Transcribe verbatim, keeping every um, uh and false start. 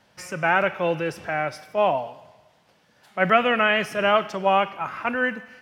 sabbatical this past fall. My brother and I set out to walk one hundred